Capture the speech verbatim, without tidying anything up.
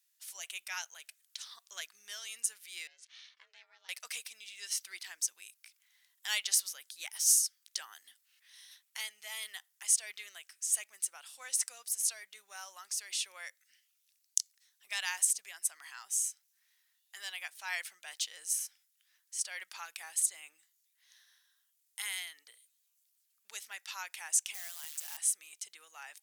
like it got like t- like millions of views, and they were like, okay, can you do this three times a week? And I just was like, yes, done. And then I started doing like segments about horoscopes that started to do well. Long story short, I got asked to be on Summer House, and then I got fired from Betches, started podcasting, and with my podcast, Caroline's asked me to do a live